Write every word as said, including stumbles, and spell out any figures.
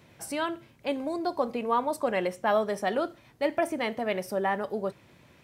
En Mundo continuamos con el estado de salud del presidente venezolano Hugo